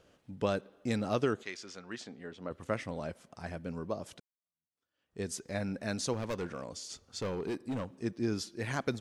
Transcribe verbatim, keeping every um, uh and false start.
But in other cases in recent years in my professional life, I have been rebuffed. It's and and so have other journalists. So it you know it is it happens